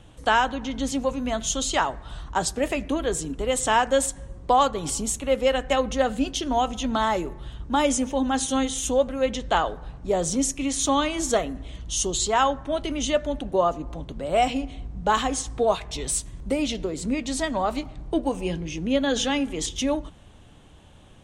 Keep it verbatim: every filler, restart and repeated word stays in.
Estado de Desenvolvimento Social. As prefeituras interessadas podem se inscrever até o dia vinte e nove de maio. Mais informações sobre o edital e as inscrições em social ponto m g ponto gov ponto b r barra esportes. Desde dois mil e dezenove, o governo de Minas já investiu